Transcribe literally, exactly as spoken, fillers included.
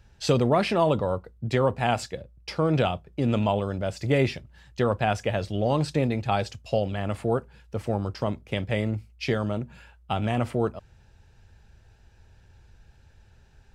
So the Russian oligarch Deripaska turned up in the Mueller investigation. Deripaska has long-standing ties to Paul Manafort, the former Trump campaign chairman. Uh, Manafort